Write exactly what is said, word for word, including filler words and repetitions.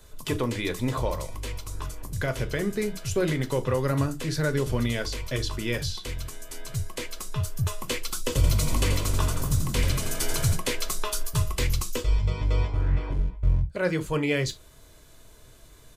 και τον διεθνή χώρο. Κάθε Πέμπτη στο ελληνικό πρόγραμμα της ραδιοφωνίας Ες Μπι Ες. Ραδιοφωνία Ες Μπι Ες.